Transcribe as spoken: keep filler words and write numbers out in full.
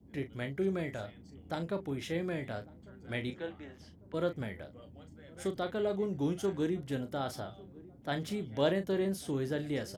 ट्रिटमेंटूय मेळटा, तांकां पयशेय मेळटात, मॅडिकल बिल्स, परत मेळटात. सो ताका लागून गोंयचो गरीब जनता आसा, तांची बरे तरेन सोय जाल्ली आसा.